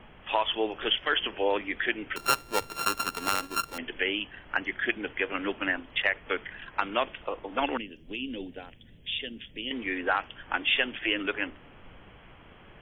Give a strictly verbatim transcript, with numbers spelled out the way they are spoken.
possible, because first of all, you couldn't predict what the demand was going to be, and you couldn't have given an open-ended chequebook. And not uh, not only did we know that, Sinn Féin knew that, and Sinn Féin looking